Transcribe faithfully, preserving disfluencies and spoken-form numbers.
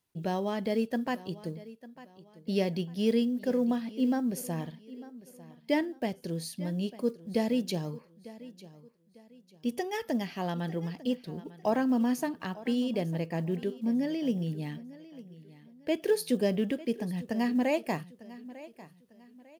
dibawa dari tempat itu. Ia digiring ke rumah imam besar, dan Petrus mengikut dari jauh. Di tengah-tengah halaman rumah itu, orang memasang api dan mereka duduk mengelilinginya. Petrus juga duduk di tengah-tengah mereka.